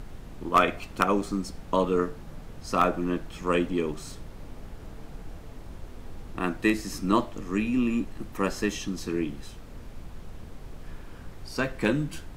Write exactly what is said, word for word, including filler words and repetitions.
like thousands other Cybernet radios. And this is not really a precision series. Second,